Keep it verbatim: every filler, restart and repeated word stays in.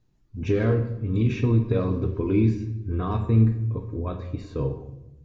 Jared initially tells the police nothing of what he saw.